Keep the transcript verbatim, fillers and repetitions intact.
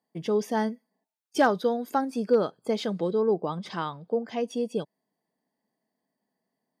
周三，教宗方济各在圣伯多禄广场公开接见